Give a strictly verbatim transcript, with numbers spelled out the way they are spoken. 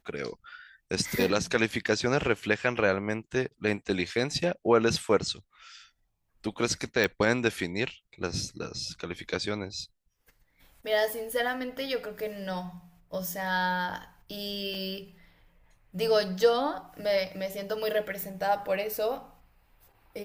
creo. Este, ¿las calificaciones reflejan realmente la inteligencia o el esfuerzo? ¿Tú crees que te pueden definir las, las calificaciones? Mira, sinceramente yo creo que no. O sea, y digo, yo me, me siento muy representada por eso.